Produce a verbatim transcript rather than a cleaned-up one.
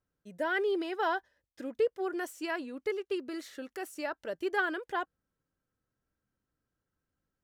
इदानीमेव त्रुटिपूर्णस्य utility bill शुल्कस्य प्रतिदानं प्राप्तवान्।